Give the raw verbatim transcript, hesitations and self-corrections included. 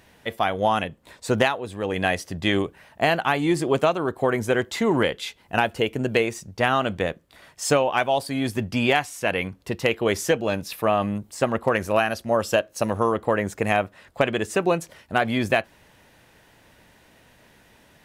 if I wanted. So that was really nice to do. And I use it with other recordings that are too rich, and I've taken the bass down a bit. So I've also used the D S setting to take away sibilance from some recordings. Alanis Morissette, some of her recordings can have quite a bit of sibilance, and I've used that.